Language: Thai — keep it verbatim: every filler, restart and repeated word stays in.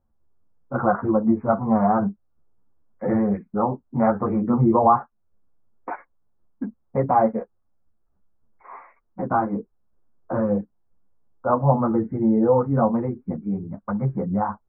หลักๆคือมันดิสรับงานเออแล้วงานตัวเองก็มีปะวะให้ตายเถอะให้ตายเถอะเออแล้วพอมันเป็นซีเนโรที่เราไม่ได้เขียนเองเนี่ยมันก็เขียนยาก